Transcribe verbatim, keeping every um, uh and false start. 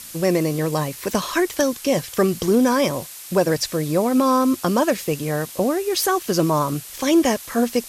women in your life with a heartfelt gift from Blue Nile. Whether it's for your mom, a mother figure, or yourself as a mom, find that perfect